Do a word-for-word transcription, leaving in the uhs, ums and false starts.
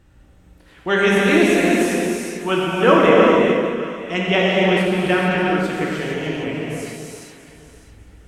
where his innocence was noted, and yet he was condemned to crucifixion in Wales.